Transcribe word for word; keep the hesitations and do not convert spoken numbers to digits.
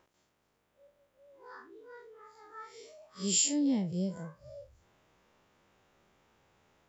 еще не обедал